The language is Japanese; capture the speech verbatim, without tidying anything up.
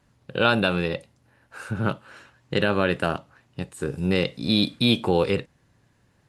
ランダムで選ばれたやつ。ね、いい、いい子をえ、